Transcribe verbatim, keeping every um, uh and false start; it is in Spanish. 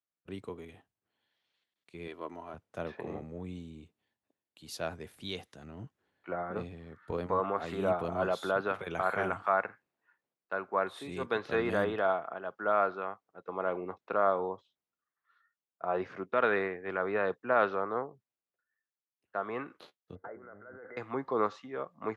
rico que, que vamos a estar como Sí, muy quizás de fiesta, ¿no? claro. Eh, podemos Podemos ir ahí, a, a la podemos playa a relajar, relajar, tal cual. Sí, yo sí, pensé ir a ir totalmente. a, a la playa, a tomar algunos tragos, a disfrutar de, de la vida de playa, ¿no? También hay una playa que es muy conocida, muy